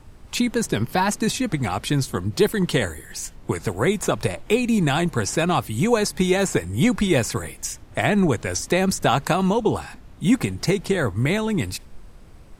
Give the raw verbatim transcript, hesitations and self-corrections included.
Cheapest and fastest shipping options from different carriers, with rates up to eighty-nine percent off U S P S and U P S rates. And with the Stamps dot com mobile app, you can take care of mailing and